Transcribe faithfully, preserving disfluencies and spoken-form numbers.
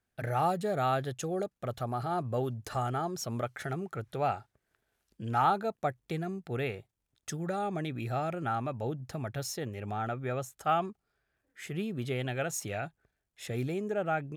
राजराजचोळप्रथमः बौद्धानां संरक्षणं कृत्वा नागपट्टिनम्पुरे चूडामणिविहार नाम बौद्धमठस्य निर्माणव्यवस्थां श्रीविजयनगरस्य शैलेन्द्रराज्ञी